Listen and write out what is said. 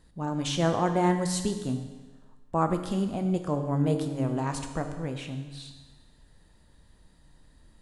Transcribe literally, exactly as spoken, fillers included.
While Michel Ardan was speaking, Barbicane and Nicholl were making their last preparations.